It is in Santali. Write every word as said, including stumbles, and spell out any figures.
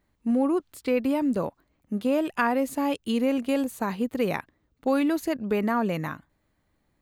ᱢᱩᱲᱩᱫ ᱥᱴᱮᱰᱤᱭᱟᱢ ᱫᱚ ᱜᱮᱞ ᱟᱨᱮ ᱥᱟᱭ ᱤᱨᱟᱹᱞ ᱜᱮᱞ ᱥᱟᱹᱦᱤᱛ ᱨᱮᱭᱟᱜ ᱯᱳᱭᱞᱳ ᱥᱮᱫ ᱵᱮᱱᱟᱣ ᱞᱮᱱᱟ ᱾